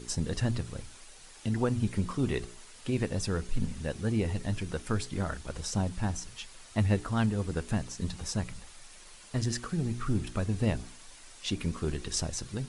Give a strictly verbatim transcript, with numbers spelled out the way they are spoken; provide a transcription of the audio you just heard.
listened attentively, and when he concluded, gave it as her opinion that Lydia had entered the first yard by the side passage and had climbed over the fence into the second. As is clearly proved by the veil, she concluded decisively.